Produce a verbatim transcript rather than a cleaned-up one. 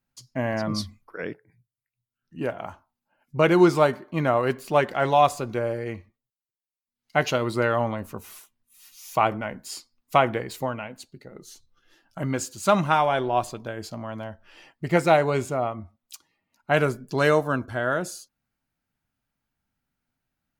And sounds great. Yeah. But it was like, you know, it's like I lost a day. Actually, I was there only for f- five nights, five days, four nights, because I missed, somehow I lost a day somewhere in there because I was, um, I had a layover in Paris.